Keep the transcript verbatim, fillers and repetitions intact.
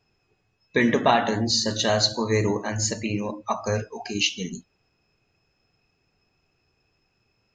Pinto patterns such as Povero and Cepino occur occasionally.